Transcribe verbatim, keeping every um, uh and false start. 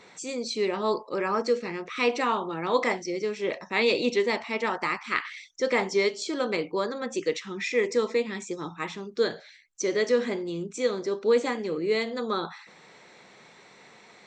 进去，然后然后就反正拍照嘛，然后我感觉就是反正也一直在拍照打卡，就感觉去了美国那么几个城市，就非常喜欢华盛顿，觉得就很宁静，就不会像纽约那么